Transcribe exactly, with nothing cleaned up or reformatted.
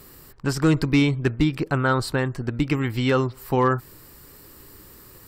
That's going to be the big announcement, the big reveal for